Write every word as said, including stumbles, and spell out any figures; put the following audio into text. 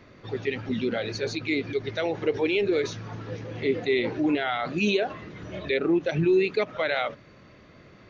cuestiones culturales. Así que lo que estamos proponiendo es este, una guía de rutas lúdicas para